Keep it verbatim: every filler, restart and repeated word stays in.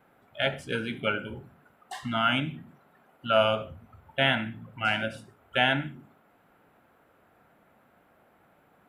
x is equal to nine log ten minus ten